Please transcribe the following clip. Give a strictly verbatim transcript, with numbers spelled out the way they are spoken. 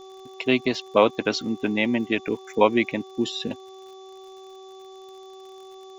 Weltkrieges baute das Unternehmen jedoch vorwiegend Busse.